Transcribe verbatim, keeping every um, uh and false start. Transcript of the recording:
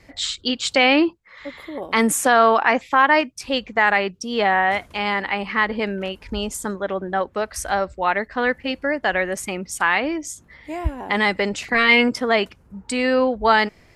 each day. Oh, cool. And so I thought I'd take that idea and I had him make me some little notebooks of watercolor paper that are the same size. Yeah. And I've been trying to like do one